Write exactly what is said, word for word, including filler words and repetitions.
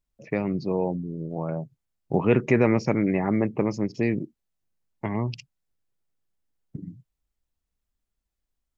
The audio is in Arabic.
فيها نظام و... وغير كده مثلا يا عم انت مثلا سيب. اه.